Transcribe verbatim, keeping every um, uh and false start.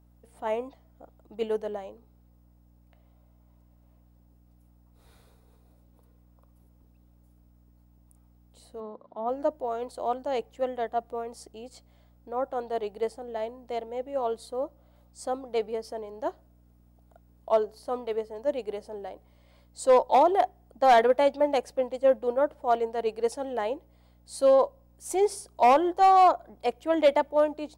find uh, below the line. So, all the points, all the actual data points is not on the regression line, there may be also some deviation in the all some deviation in the regression line. So, all uh, the advertisement expenditure do not fall in the regression line. So, since all the actual data point is